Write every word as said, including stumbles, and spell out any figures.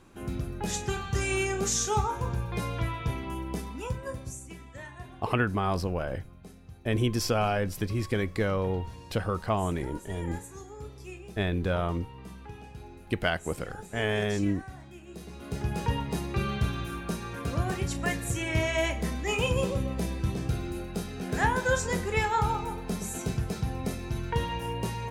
A hundred miles away, and he decides that he's going to go to her colony and and um, get back with her. And